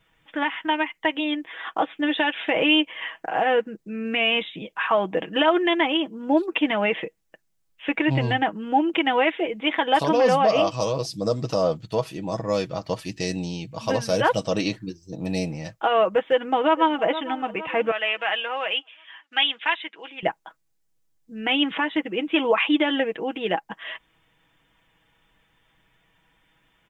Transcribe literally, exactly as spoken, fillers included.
اصل احنا محتاجين، اصل مش عارفة ايه. آه ماشي حاضر، لو ان انا ايه ممكن اوافق. فكرة ان مم. انا ممكن اوافق دي خلتهم اللي خلاص هو بقى، ايه. خلاص ما دام بتاع بتوافقي مرة يبقى هتوافقي تاني، يبقى خلاص عرفنا بالظبط. طريقك بز- منين يعني. اه بس الموضوع بقى ما بقاش ان هم بيتحايلوا عليا بقى اللي هو ايه. ما ينفعش تقولي لا، ما ينفعش تبقي انتي الوحيدة اللي بتقولي لا.